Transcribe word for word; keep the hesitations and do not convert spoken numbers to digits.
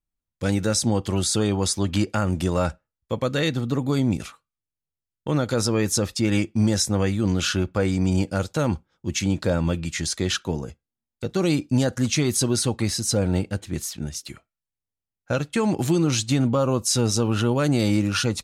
по недосмотру своего слуги-ангела, попадает в другой мир. Он оказывается в теле местного юноши по имени Артам, ученика магической школы, который не отличается высокой социальной ответственностью. Артем вынужден бороться за выживание и решать